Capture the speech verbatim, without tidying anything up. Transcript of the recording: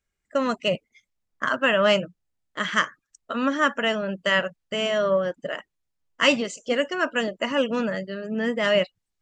Como que, ah, pero bueno, ajá, vamos a preguntarte otra. Ay, yo sí quiero que me preguntes alguna, yo no es de a ver.